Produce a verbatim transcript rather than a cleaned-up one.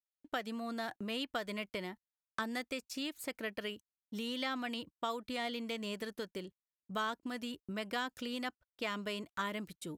പതിമൂന്ന് മെയ് പതിനെട്ടിന് അന്നത്തെ ചീഫ് സെക്രട്ടറി ലീല മണി പൗഡ്യാലിന്റെ നേതൃത്വത്തിൽ Bagmati mega clean up campaign ആരംഭിച്ചു.